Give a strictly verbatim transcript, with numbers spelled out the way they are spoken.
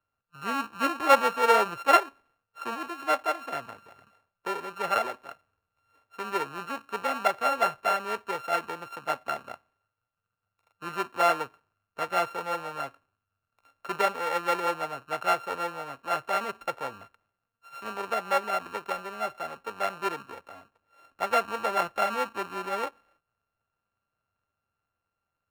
din, din profesörü olmuşlar, şimdi din kitaplarını sayamazlar. Böyle cehalet var. Şimdi vücut, kıdem, baka, vahdaniyet diye saydığımız sıfatlarda. Vücut varlık, baka son olmamak, kıdem evveli olmamak, baka son olmamak, vahdaniyet tek olmak. Şimdi burada Mevla bize kendini nasıl tanıttı? Ben birim diye tanıttı. Fakat burada vahdaniyet dediğileri